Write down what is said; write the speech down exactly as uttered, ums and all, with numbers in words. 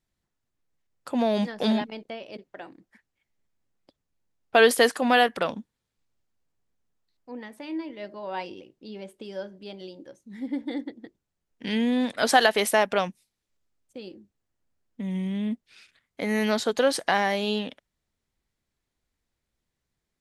Como un, No, un, solamente el prom. para ustedes, ¿cómo era el prom? Una cena y luego baile y vestidos bien lindos. Mm, o sea, la fiesta de prom. Sí. Mm, en nosotros hay,